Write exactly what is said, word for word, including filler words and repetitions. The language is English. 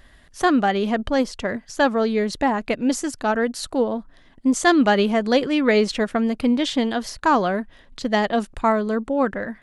Somebody had placed her, several years back, at Missus Goddard's school, and somebody had lately raised her from the condition of scholar to that of parlor boarder.